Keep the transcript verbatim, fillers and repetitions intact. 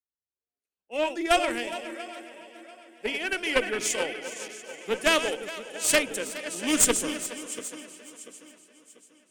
On the other hand, the enemy of your soul, the devil, Satan, Lucifer,